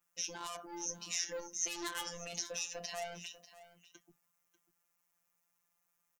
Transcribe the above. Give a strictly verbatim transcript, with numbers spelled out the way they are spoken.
Schnauben sind die Schluckzähne asymmetrisch verteilt.